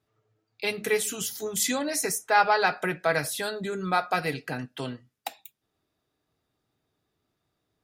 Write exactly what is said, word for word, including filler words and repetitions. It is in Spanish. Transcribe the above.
Entre sus funciones estaba la preparación de un mapa del cantón.